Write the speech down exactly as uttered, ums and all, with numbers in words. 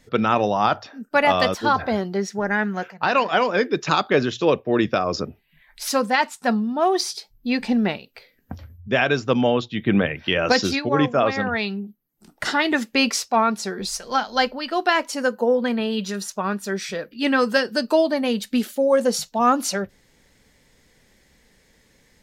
but not a lot. But at the uh, top end is what I'm looking at. I don't, I don't, I think the top guys are still at forty thousand. So that's the most you can make. That is the most you can make. Yes. But you forty, are wearing kind of big sponsors. Like we go back to the golden age of sponsorship, you know, the, the golden age before the sponsor.